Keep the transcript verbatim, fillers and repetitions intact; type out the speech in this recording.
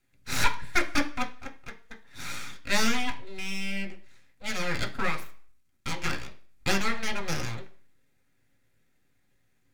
I need, you know, of course, I got it. I don't need a man.